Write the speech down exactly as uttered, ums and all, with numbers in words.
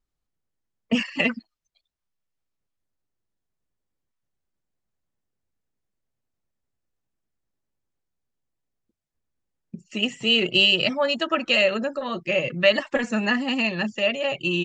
Sí, sí, y es bonito porque uno como que ve los personajes en la serie